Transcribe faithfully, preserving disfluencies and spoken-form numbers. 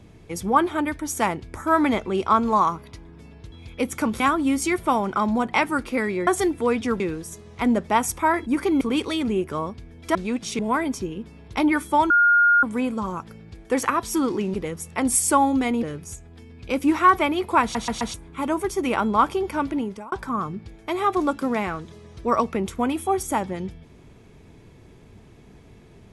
is one hundred percent permanently unlocked. It's complete. Now use your phone on whatever carrier doesn't void your use. And the best part, you can completely legal, you choose warranty, and your phone relock. There's absolutely negatives and so many negatives. If you have any questions, head over to the unlocking company dot com and have a look around. We're open twenty-four seven.